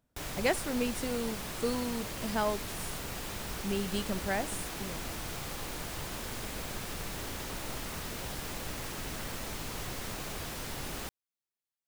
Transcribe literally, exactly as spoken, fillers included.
I guess for me too, food helps me decompress. Yeah.